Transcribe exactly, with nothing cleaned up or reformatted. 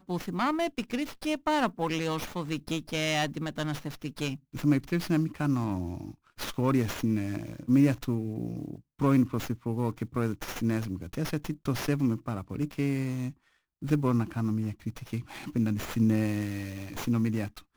που θυμάμαι επικρίθηκε πάρα πολύ ως φοβική και αντιμεταναστευτική. Θα με επιτρέψει να μην κάνω σχόλια στην ε, μίλια του πρώην Πρωθυπουργού και πρόεδρου της Νέας Δημοκρατίας, γιατί το σέβομαι πάρα πολύ και δεν μπορώ να κάνω μια κριτική στην, ε, στην ομιλία του.